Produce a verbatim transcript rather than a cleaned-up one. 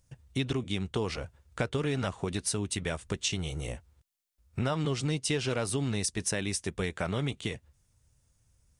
и другим тоже, которые находятся у тебя в подчинении. Нам нужны те же разумные специалисты по экономике,